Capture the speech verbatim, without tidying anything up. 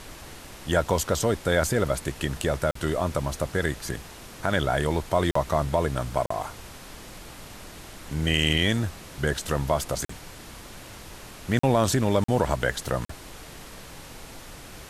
Ja koska soittaja selvästikin kieltäytyi antamasta periksi, hänellä ei ollut paljoakaan valinnanvaraa. Niin, Bäckström vastasi. Minulla on sinulle murha, Bäckström.